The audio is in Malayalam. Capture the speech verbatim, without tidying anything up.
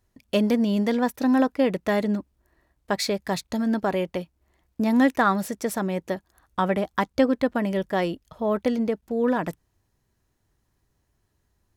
എൻറെ നീന്തൽ വസ്ത്രങ്ങളൊക്കെ എടുത്തായിരുന്നു, പക്ഷേ കഷ്ടമെന്നു പറയട്ടെ, ഞങ്ങൾ താമസിച്ച സമയത്ത് അവിടെ അറ്റകുറ്റപ്പണികൾക്കായി ഹോട്ടലിൻറെ പൂൾ അട